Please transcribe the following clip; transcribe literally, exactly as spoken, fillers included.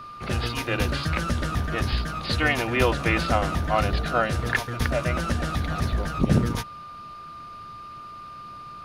You can see that it's, it's steering the wheels based on, on its current compass setting.